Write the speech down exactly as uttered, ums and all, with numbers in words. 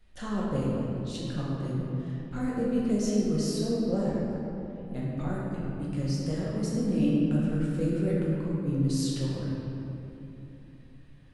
Topping, she called it, partly because he was so black, and partly because that was the name of her favorite Uncle Remus story.